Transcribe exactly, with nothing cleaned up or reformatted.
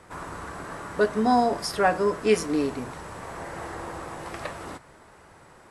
but more struggle is needed.